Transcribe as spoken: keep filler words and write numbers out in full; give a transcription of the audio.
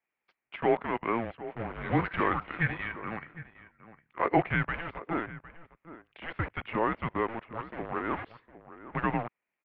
Talking about one guy's idiot. Uh, okay, but here's the thing. Do you think the Giants are that much worse than the Rams? Like, are the